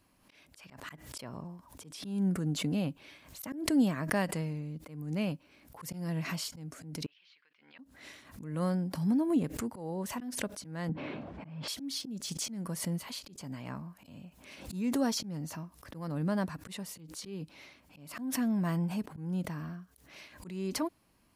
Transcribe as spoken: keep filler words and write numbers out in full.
제가 봤죠. 제 지인분 중에 쌍둥이 아가들 때문에 고생을 하시는 분들이 계시거든요. 물론 너무너무 예쁘고 사랑스럽지만 심신이 지치는 것은 사실이잖아요. 예. 일도 하시면서 그동안 얼마나 바쁘셨을지 예, 상상만 해봅니다. 우리 청